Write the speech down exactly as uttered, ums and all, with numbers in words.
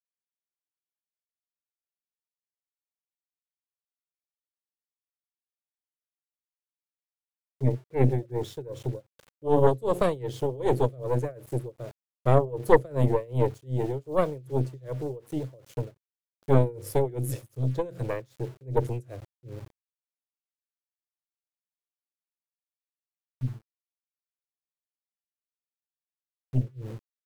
对对对对，是的，是的。我我做饭也是，我也做饭，我在家里自己做饭。然后我做饭的原因也之一，也就是外面做的其实还不如我自己好吃呢。就所以我就自己做，真的很难吃那个中餐。嗯嗯嗯嗯。